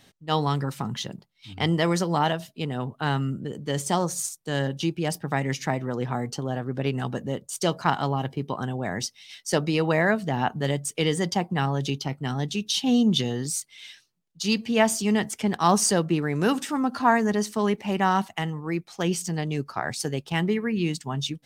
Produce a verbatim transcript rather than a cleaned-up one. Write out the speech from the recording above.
no longer functioned. Mm-hmm. And there was a lot of, you know, um, the, the cells, the G P S providers tried really hard to let everybody know, but that still caught a lot of people unawares. So be aware of that, that it's, it is a technology, technology changes. G P S units can also be removed from a car that is fully paid off and replaced in a new car. So they can be reused once you've